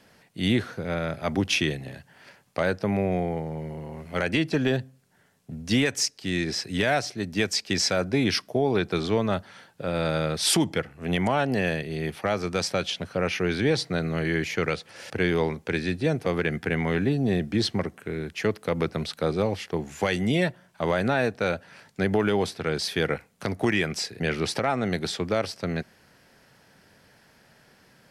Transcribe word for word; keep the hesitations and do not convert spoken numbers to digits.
и их э, обучение. Поэтому родители, детские ясли, детские сады и школы – это зона э, супер внимания. И фраза достаточно хорошо известная, но ее еще раз привел президент во время прямой линии. Бисмарк четко об этом сказал, что в войне, а война – это наиболее острая сфера конкуренции между странами, государствами.